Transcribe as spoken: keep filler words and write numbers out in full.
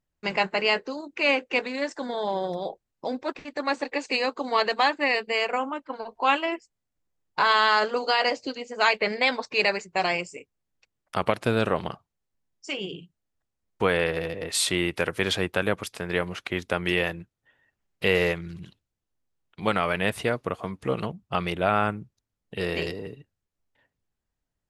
Me encantaría. Tú que, que vives como un poquito más cerca que yo, como además de, de Roma, como cuáles ah, lugares tú dices, ay, tenemos que ir a visitar a ese. Aparte de Roma, Sí. pues si te refieres a Italia, pues tendríamos que ir también, em, bueno, a Venecia, por ejemplo, ¿no? A Milán, Sí. eh,